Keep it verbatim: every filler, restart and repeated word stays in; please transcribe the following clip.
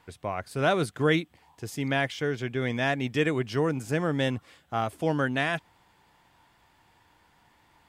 box. So that was great to see Max Scherzer doing that, and he did it with Jordan Zimmermann, uh, former National